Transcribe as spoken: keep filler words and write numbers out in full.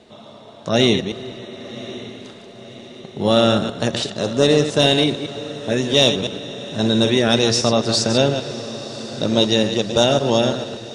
طيب. والدليل الثاني حديث جابر أن النبي عليه الصلاة والسلام لما جاء جبار و